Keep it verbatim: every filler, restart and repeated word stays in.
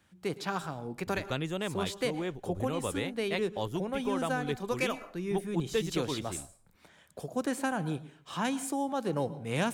でチャーハンを受け取れ、そしてここに住んでいるこのユーザーに届けろというふうに指示をします。ここでさらに配送までの目安